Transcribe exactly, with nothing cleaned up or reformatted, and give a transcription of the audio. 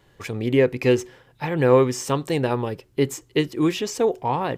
social media because I don't know, it was something that I'm like, it's it, it was just so odd.